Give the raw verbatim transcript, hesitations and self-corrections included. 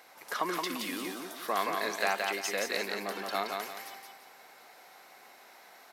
Coming to you from, as Daft J said in her mother tongue,